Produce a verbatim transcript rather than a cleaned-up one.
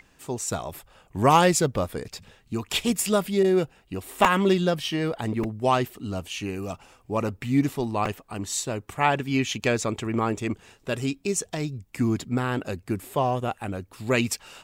self, rise above it. Your kids love you, your family loves you, and your wife loves you. What a beautiful life. I'm so proud of you. She goes on to remind him that he is a good man, a good father, and a great